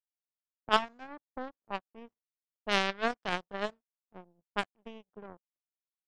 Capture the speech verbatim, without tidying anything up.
Farmer Post Office, Farrer Garden and Hartley Grove.